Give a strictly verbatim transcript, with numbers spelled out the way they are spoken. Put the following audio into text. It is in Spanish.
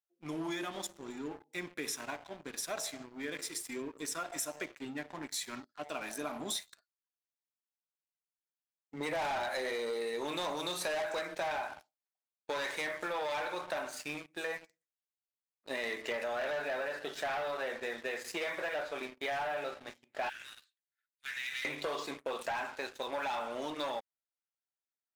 no hubiéramos podido empezar a conversar si no hubiera existido esa, esa pequeña conexión a través de la música. Mira, eh, uno, uno se da cuenta, por ejemplo, algo tan simple eh, que no debes de haber escuchado desde de, de siempre las Olimpiadas, los mexicanos, eventos importantes, Fórmula uno,